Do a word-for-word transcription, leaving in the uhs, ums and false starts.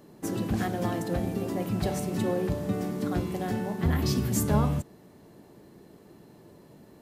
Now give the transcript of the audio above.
sort of analysed or anything. They can just enjoy time with an animal, and actually for staff,